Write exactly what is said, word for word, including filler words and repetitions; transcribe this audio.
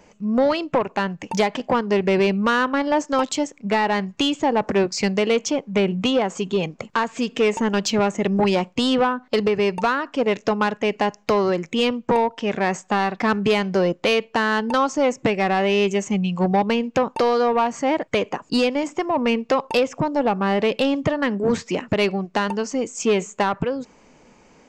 Muy importante, ya que cuando el bebé mama en las noches, garantiza la producción de leche del día siguiente. Así que esa noche va a ser muy activa, el bebé va a querer tomar teta todo el tiempo, querrá estar cambiando de teta, no se despegará de ellas en ningún momento, todo va a ser teta. Y en este momento es cuando la madre entra en angustia, preguntándose si está produciendo